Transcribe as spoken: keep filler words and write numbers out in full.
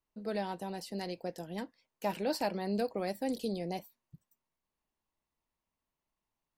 Footballeur international équatorien Carlos Armando Gruezo Quiñónez.